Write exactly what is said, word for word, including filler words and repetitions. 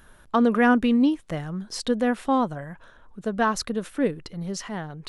On the ground beneath them stood their father, with a basket of fruit in his hand.